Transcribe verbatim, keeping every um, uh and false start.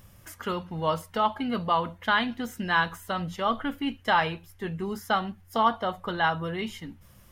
This group was talking about trying to snag some geography types to do some sort of collaboration.